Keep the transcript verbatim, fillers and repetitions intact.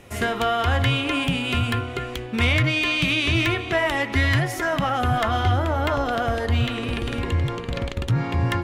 सवारी मेरी पैज सवारी।